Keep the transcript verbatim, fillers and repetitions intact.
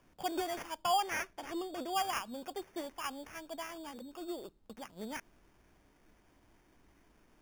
คนเดียวในชาโต้นะแต่ถ้ามึงไปด้วยอ่ะมึงก็ไปซื้อฟาร์มข้างก็ได้ไงแล้วมึงก็อยู่อีกหลังนึงอ่ะ